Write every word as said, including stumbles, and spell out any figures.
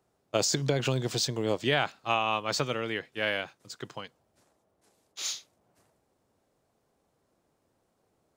Uh, sleeping bags are only good for single real life. Yeah, um, I said that earlier. Yeah, yeah, that's a good point.